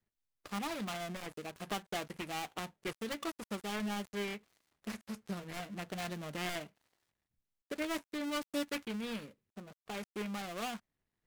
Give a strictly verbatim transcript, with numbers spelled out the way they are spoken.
辛いマヨネーズがかかっちゃう時があって、それこそ素材の味がちょっとね、なくなるので、それが注文するときに、そのスパイシーマヨは